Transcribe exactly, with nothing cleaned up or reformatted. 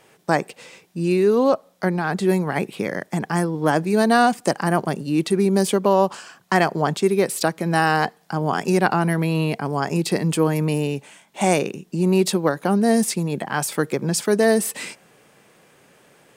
Like, you are not doing right here. And I love you enough that I don't want you to be miserable. I don't want you to get stuck in that. I want you to honor me. I want you to enjoy me. Hey, you need to work on this. You need to ask forgiveness for this.